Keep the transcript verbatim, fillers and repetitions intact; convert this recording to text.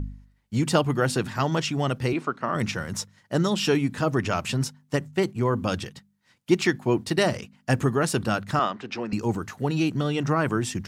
You tell Progressive how much you want to pay for car insurance, and they'll show you coverage options that fit your budget. Get your quote today at Progressive dot com to join the over twenty-eight million drivers who